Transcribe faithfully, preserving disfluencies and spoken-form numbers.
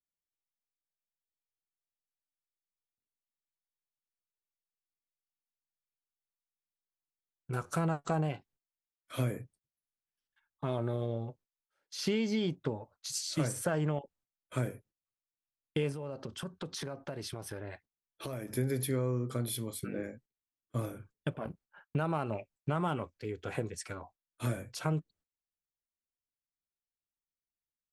なかなかね、はい。あの、シージー と実はい。際のはい。映像だとちょっと違ったりしますよね。はい。全然違う感じしますうん。ね。はやっぱ生の、生のって言うと変ですけど、い。はい。ちゃん